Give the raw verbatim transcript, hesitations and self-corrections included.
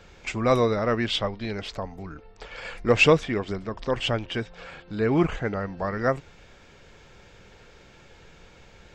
consulado de Arabia Saudí en Estambul. Los socios del doctor Sánchez le urgen a embargar